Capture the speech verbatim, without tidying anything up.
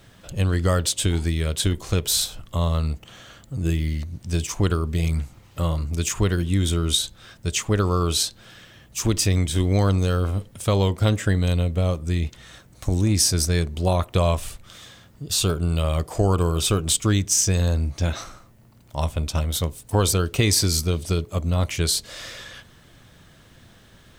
In regards to the uh, two clips on the the Twitter being um, the Twitter users, the Twitterers twitting to warn their fellow countrymen about the police as they had blocked off certain uh, corridors, certain streets, and uh, oftentimes, of course, there are cases of the obnoxious